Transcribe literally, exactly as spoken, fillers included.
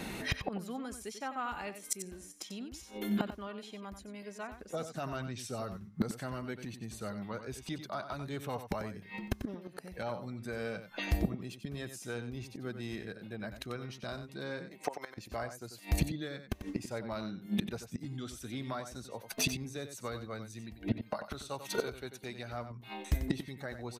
Und Zoom ist sicherer als dieses Teams, hat neulich jemand zu mir gesagt. Ist das, das kann man nicht sagen. Das kann man wirklich nicht sagen, weil es gibt Angriffe auf beide. Okay. Ja, und, äh, und ich bin jetzt äh, nicht über die, den aktuellen Stand äh, informiert. Ich weiß, dass viele, ich sage mal, dass die Industrie meistens auf Teams setzt, weil, weil sie mit, mit Microsoft äh, Verträge haben. Ich bin kein großer